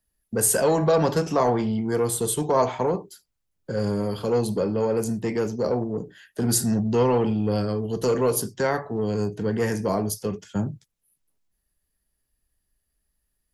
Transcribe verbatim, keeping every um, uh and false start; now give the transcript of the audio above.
بس اول بقى ما تطلع وي- ويرصصوكوا على الحارات، آه خلاص بقى اللي هو لازم تجهز بقى وتلبس النضارة وال- وغطاء الرأس بتاعك وتبقى جاهز بقى على الستارت، فاهم؟